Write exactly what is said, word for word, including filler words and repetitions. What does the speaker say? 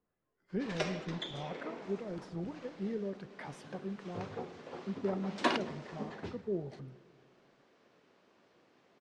Wilhelm Rincklake wurde als Sohn der Eheleute Caspar Rincklake und Bernhardina Rincklake geboren.